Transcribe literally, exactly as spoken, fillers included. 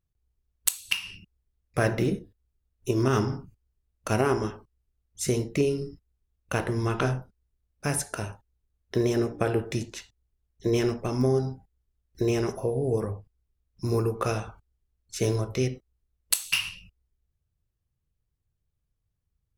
Padi, imam, karama, cengting, katumaka, paska, nino pa lutic, nino pa mon, nino owuro, muluka, ceng otit.